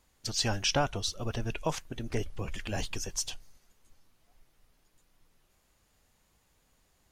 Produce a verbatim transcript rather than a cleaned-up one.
sozialen Status, aber der wird oft mit dem Geldbeutel gleichgesetzt.